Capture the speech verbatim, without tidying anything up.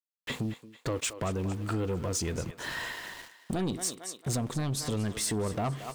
touchpadem grubas jeden. No nic, zamknąłem stronę P C Worda,